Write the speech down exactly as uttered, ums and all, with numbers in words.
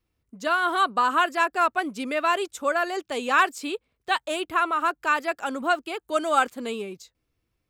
जँ अहाँ बाहर जा कऽ अपन जिम्मेवारी छोड़य लेल तैयार छी तँ एहिठाम अहाँक काजक अनुभवकेँ कोनो अर्थ नहि अछि।